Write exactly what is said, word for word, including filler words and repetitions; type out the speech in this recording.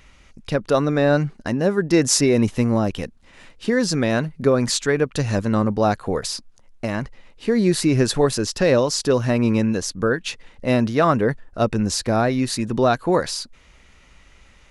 Kept on the man. I never did see anything like it. Here is a man going straight up to heaven on a black horse. And here you see his horse's tail still hanging in this birch, and yonder, up in the sky, you see the black horse.